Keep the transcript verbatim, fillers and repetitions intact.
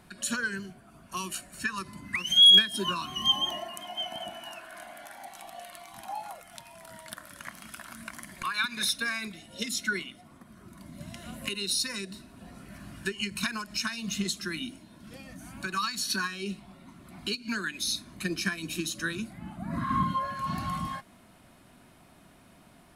The tomb of Philip of Macedon. I understand history. It is said that you cannot change history, but I say ignorance can change history.